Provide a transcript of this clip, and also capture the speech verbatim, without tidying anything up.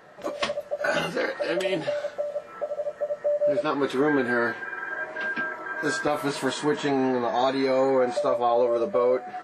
Uh, there, I mean, there's not much room in here. This stuff is for switching the audio and stuff all over the boat.